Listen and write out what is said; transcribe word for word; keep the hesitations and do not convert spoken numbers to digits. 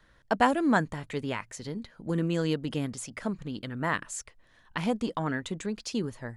About a month after the accident, when Amelia began to see company in a mask, I had the honor to drink tea with her.